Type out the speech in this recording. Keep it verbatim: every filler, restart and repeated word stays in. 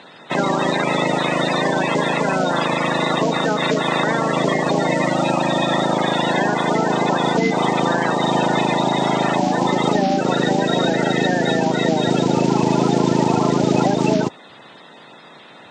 So I just uh, hooked up this ground cable, and I'm running my station ground. I just didn't have my phone when I took that off. That's it.